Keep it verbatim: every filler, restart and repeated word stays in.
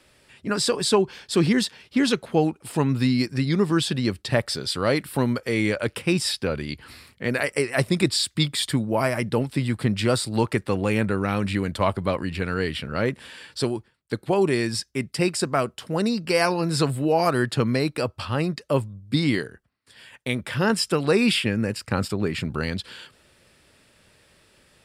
You know, so so so here's here's a quote from the the University of Texas, right? From a a case study, and I I think it speaks to why I don't think you can just look at the land around you and talk about regeneration, right? So the quote is, "It takes about twenty gallons of water to make a pint of beer, and Constellation, that's Constellation Brands,